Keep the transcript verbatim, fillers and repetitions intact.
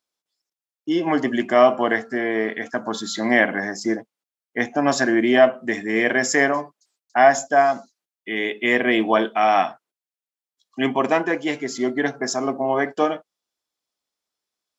y multiplicado por este, esta posición R. Es decir, esto nos serviría desde R cero hasta eh, R igual a A. Lo importante aquí es que si yo quiero expresarlo como vector,